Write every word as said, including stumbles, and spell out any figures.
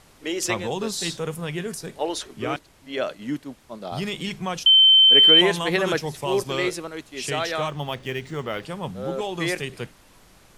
Golden State tarafına gelirsek ja, via YouTube vandaag. Yine ilk maç anlamda da çok fazla şey çıkarmamak gerekiyor belki ama bu Golden State